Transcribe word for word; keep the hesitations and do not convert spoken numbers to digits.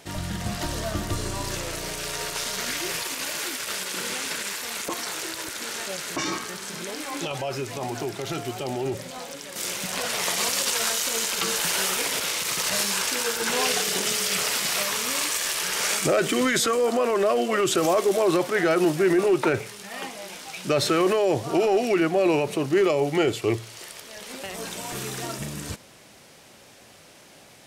Na base tamo to kašetu tamo onu. Znači uvijek se ovo malo na ulju se ovako malo zapriga jednu dvije minute da se ono, ovo ulje malo apsorbira u meso.